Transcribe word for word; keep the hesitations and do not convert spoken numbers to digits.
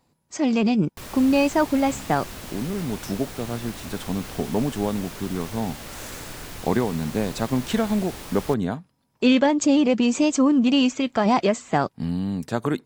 설레는 국내에서 골랐어. 오늘 뭐 두 곡 다 사실 진짜 저는 더, 너무 좋아하는 곡들이어서 어려웠는데, 자 그럼 키라 선곡 몇 번이야? 일 번 제이레빗의 좋은 일이 있을 거야 였어. 음, 자 그럼